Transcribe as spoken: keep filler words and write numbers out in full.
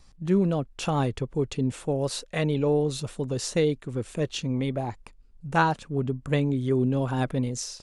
Do not try to put in force any laws for the sake of fetching me back. That would bring you no happiness.